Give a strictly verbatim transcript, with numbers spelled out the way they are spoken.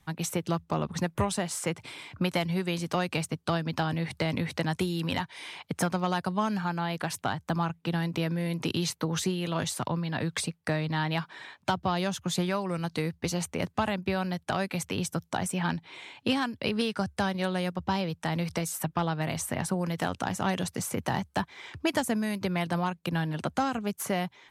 sit loppujen lopuksi ne prosessit, miten hyvin sit oikeasti toimitaan yhteen yhtenä tiiminä. Että se on tavallaan aika vanhanaikaista, että markkinointi ja myynti istuu siiloissa omina yksikköinään ja tapaa joskus ja jouluna tyyppisesti. Että parempi on, että oikeasti istuttaisiin ihan, ihan viikoittain, jolle jopa päivittäin yhteisissä palavereissa ja suunniteltaisiin aidosti sitä, että mitä se myynti meiltä markkinoinnilta tarvitsee,